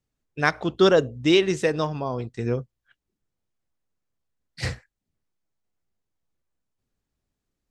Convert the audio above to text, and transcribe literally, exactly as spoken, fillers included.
Na cultura deles é normal, entendeu?